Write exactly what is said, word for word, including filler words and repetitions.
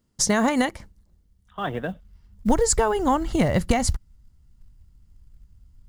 Now, hey, Nick. Hi, Heather. What is going on here? If gas